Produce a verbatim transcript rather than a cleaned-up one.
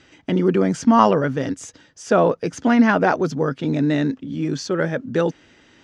and you were doing smaller events. So explain how that was working, and then you sort of have built